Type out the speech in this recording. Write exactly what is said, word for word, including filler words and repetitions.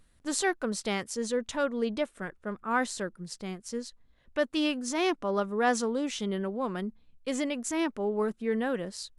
The circumstances are totally different from our circumstances, but the example of resolution in a woman is an example worth your notice.